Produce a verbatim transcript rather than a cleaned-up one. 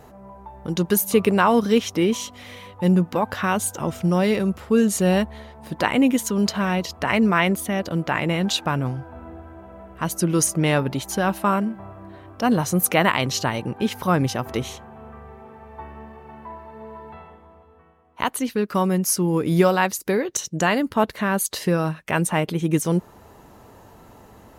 Und du bist hier genau richtig, wenn du Bock hast auf neue Impulse für deine Gesundheit, dein Mindset und deine Entspannung. Hast du Lust, mehr über dich zu erfahren? Dann lass uns gerne einsteigen. Ich freue mich auf dich. Herzlich willkommen zu Your Life Spirit, deinem Podcast für ganzheitliche Gesundheit.